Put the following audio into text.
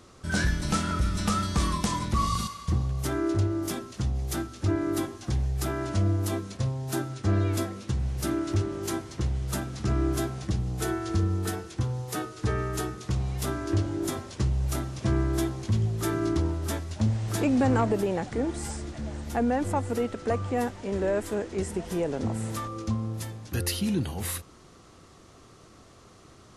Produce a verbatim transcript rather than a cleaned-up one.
Ik ben Adelina Kums en mijn favoriete plekje in Leuven is de Gelenhof. Het Gelenhof